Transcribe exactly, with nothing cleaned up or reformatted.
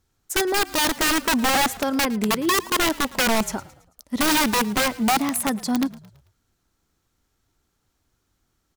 तरकारीको गुणस्तरमा धेरै कुराको कमी छ र यो देख्दा निराशाजनक